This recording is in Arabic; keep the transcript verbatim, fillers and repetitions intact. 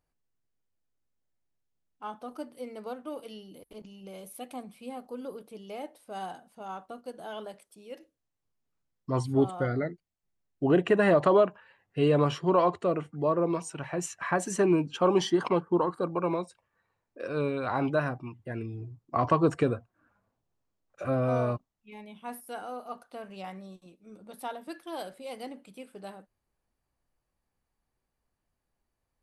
اعتقد ان برضو ال- ال- السكن فيها كله اوتيلات ف... فاعتقد اغلى كتير. ف مظبوط فعلا. وغير كده هي يعتبر هي مشهورة أكتر بره مصر. حاسس حاسس إن شرم الشيخ مشهورة أكتر بره مصر آه، عن دهب يعني، أعتقد كده. آه، اه يعني حاسة اه اكتر يعني، بس على فكرة في اجانب كتير في دهب.